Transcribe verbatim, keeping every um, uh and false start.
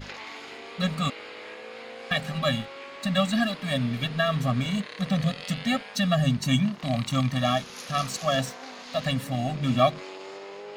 Đơn cử hai tháng bảy, trận đấu giữa hai đội tuyển Việt Nam và Mỹ được tường thuật trực tiếp trên màn hình chính của quảng trường thời đại Times Square tại thành phố New York.